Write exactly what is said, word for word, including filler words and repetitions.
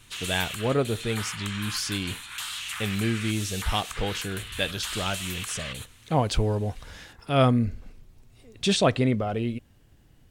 for that. What other things do you see in movies and pop culture that just drive you insane? Oh, it's horrible. Um, just like anybody,